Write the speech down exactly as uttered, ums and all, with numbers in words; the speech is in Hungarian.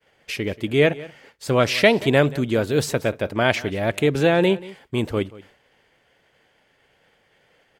ígér. Szóval senki nem tudja az összetettet máshogy elképzelni, mint hogy